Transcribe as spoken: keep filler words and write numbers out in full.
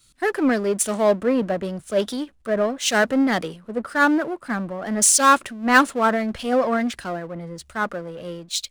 Herkimer leads the whole breed by being flaky, brittle, sharp, and nutty, with a crumb that will crumble and a soft, mouth-watering pale orange color when it is properly aged.